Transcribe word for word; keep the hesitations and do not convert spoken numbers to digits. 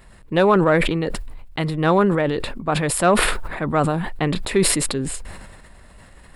No one wrote in it, and no one read it but herself, her brother, and two sisters.